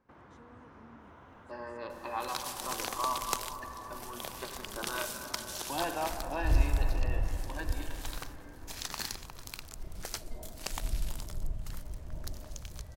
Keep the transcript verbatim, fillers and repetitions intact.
العلاقة السابقة تأمل كشف السماء، وهذا وهذه وهذه